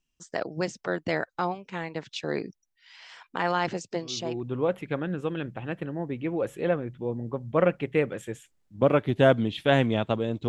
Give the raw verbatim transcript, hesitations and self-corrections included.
that whispered their own kind of truth. My life has been shaped. ودلوقتي كمان نظام الامتحانات ان هم بيجيبوا اسئله بتبقى من بره الكتاب اساسا. بره الكتاب مش فاهم يعني. طب انتوا